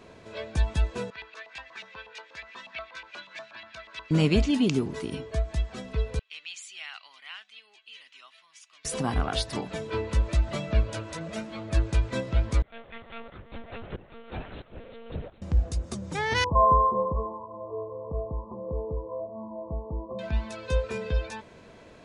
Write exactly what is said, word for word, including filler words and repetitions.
Nevidljivi ljudi. Emisija o radiju i radiofonskom stvaralaštvu.